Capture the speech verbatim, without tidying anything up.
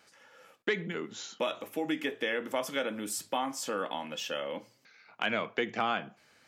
Big news. But before we get there, we've also got a new sponsor on the show. I know, big time.